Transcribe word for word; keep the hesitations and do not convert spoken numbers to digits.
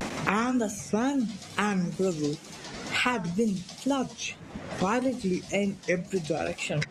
and the son and brother had been plunged violently in every direction.